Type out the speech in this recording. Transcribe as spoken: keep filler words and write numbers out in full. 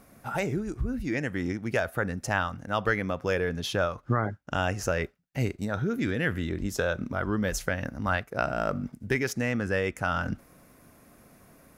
hey, who who have you interviewed? We got a friend in town, and I'll bring him up later in the show. Right. Uh, he's like, hey, you know, who have you interviewed? He's uh, my roommate's friend. I'm like, um, biggest name is Akon.